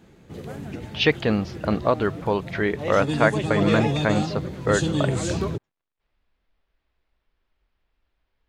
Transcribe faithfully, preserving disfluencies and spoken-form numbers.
Chickens and other poultry are attacked by many kinds of bird lice.